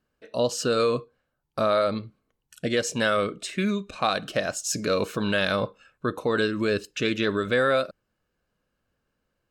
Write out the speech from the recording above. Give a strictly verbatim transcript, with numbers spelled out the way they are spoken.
Also, um, I guess now two podcasts ago from now, recorded with J J Rivera.